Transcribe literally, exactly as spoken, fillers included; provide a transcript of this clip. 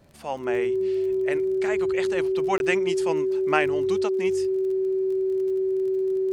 Val mee en kijk ook echt even op de borden. Denk niet van, mijn hond doet dat niet.